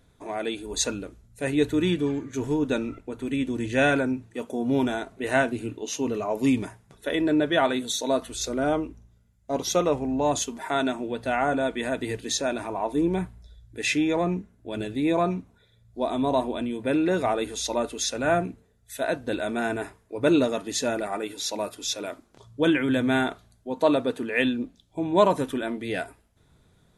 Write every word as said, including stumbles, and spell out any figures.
عليه وسلم، فهي تريد جهودا وتريد رجالا يقومون بهذه الأصول العظيمة. فإن النبي عليه الصلاة والسلام أرسله الله سبحانه وتعالى بهذه الرسالة العظيمة بشيرا ونذيرا، وأمره أن يبلغ عليه الصلاة والسلام، فأدى الأمانة وبلغ الرسالة عليه الصلاة والسلام. والعلماء وطلبة العلم هم ورثة الأنبياء،